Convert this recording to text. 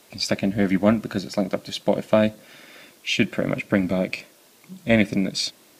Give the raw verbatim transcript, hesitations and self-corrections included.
You can stick in whoever you want because it's linked up to Spotify. Should pretty much bring back anything that's